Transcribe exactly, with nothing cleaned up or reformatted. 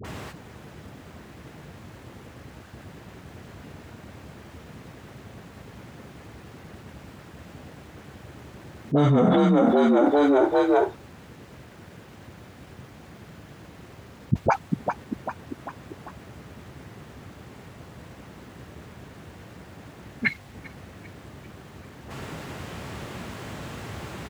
Aham, aham, aham, aham, aham.